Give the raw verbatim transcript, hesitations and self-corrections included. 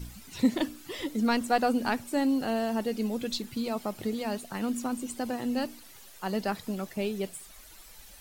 Ich meine, zweitausendachtzehn äh, hat er die MotoGP auf Aprilia als einundzwanzigster beendet. Alle dachten, okay, jetzt